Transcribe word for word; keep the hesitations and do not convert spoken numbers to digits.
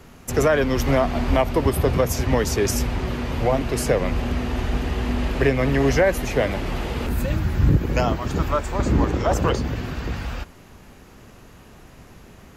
Сказали, нужно на автобус сто двадцать семь сесть. один два семь. Блин, он не уезжает случайно? Да, может сто двадцать восемь можно. Давай спросим.